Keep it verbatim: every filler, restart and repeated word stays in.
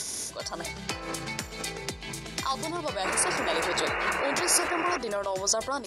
কথা নাই আপোনাৰ বাবে আহিছে সোণালী ভিডিঅ' ঊনত্ৰিশ ছেপ্টেম্বৰৰ দিনৰ ন বজাৰ পৰা